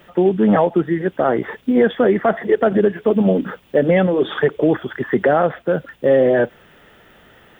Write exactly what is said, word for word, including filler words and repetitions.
tudo em autos digitais. E isso aí facilita a vida de todo mundo. É menos recursos que se gasta, é